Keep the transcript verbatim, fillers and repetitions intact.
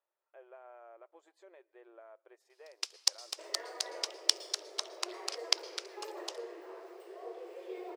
La, la posizione del Presidente, peraltro...